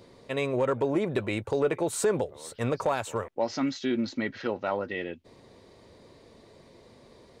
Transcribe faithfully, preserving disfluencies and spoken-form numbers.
what are believed to be political symbols in the classroom. While some students may feel validated